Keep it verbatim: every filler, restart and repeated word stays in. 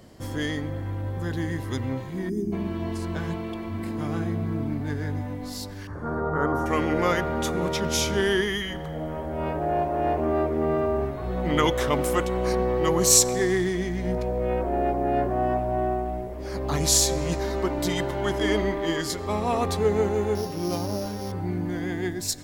Thing that even hints at kindness, and from my tortured shape, no comfort, no escape. I see, but deep within is utter blindness.